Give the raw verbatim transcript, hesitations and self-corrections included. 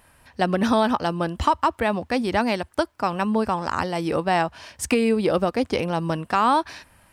là mình hên hoặc là mình pop up ra một cái gì đó ngay lập tức, còn năm mươi còn lại là dựa vào skill, dựa vào cái chuyện là mình có